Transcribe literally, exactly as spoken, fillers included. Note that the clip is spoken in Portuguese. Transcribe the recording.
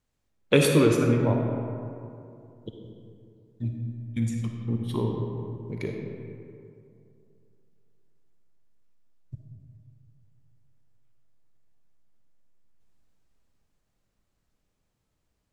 És tu esse animal? Em cima de uma pessoa. Ok.